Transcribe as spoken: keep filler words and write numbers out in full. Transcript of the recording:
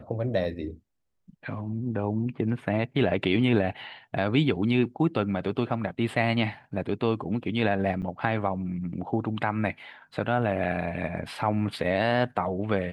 không vấn đề gì. Đúng đúng chính xác, với lại kiểu như là à, ví dụ như cuối tuần mà tụi tôi không đặt đi xa nha, là tụi tôi cũng kiểu như là làm một hai vòng khu trung tâm này, sau đó là xong sẽ tậu về